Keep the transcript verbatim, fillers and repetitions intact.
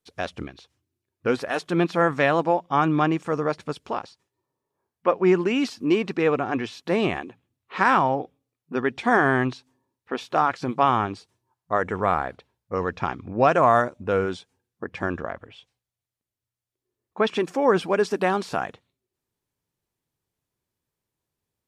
estimates. Those estimates are available on Money for the Rest of Us Plus. But we at least need to be able to understand how the returns for stocks and bonds are derived over time. What are those return drivers? Question four is, what is the downside?